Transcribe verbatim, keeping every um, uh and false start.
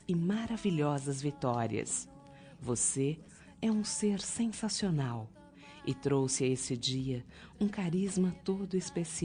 e maravilhosas vitórias. Você é um ser sensacional e trouxe a esse dia um carisma todo especial.